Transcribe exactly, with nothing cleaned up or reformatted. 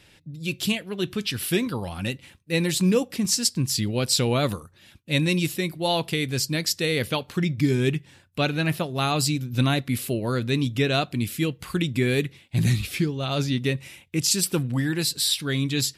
you can't really put your finger on it, and there's no consistency whatsoever. And then you think, well, okay, this next day I felt pretty good, but then I felt lousy the night before. Then you get up and you feel pretty good, and then you feel lousy again. It's just the weirdest, strangest,